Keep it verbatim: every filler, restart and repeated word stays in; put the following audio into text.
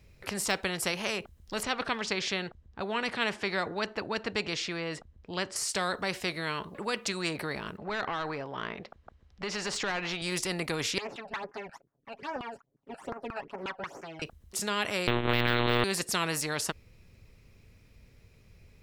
can step in and say, hey, let's have a conversation. I want to kind of figure out what the, what the big issue is. Let's start by figuring out, what do we agree on? Where are we aligned? This is a strategy used in negotiation tactics. It's something that can help us say it's not a win or lose. It's not a zero sum.